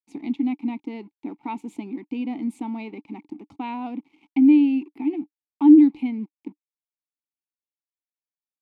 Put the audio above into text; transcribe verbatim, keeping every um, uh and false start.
are internet connected, they're processing your data in some way, they connect to the cloud, and they kind of underpin the